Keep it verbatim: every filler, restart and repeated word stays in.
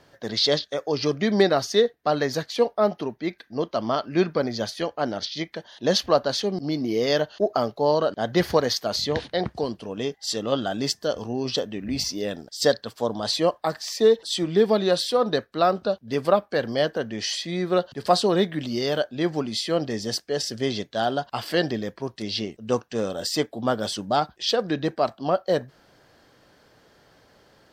La recherche est aujourd'hui menacée par les actions anthropiques, notamment l'urbanisation anarchique, l'exploitation minière ou encore la déforestation incontrôlée selon la liste rouge de l'U I C N. Cette formation axée sur l'évaluation des plantes devra permettre de suivre de façon régulière l'évolution des espèces végétales afin de les protéger. Docteur Sekou Magasuba, chef de département, est